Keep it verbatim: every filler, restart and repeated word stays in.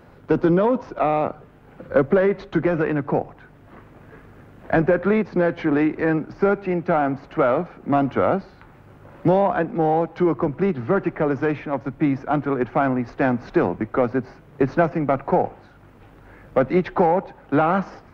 that the notes are uh, played together in a chord. And that leads naturally in thirteen times twelve mantras, more and more to a complete verticalization of the piece until it finally stands still, because it's, it's nothing but chords. But each chord lasts